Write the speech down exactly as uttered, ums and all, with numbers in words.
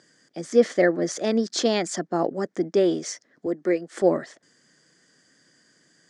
as if there was any chance about what the days would bring forth.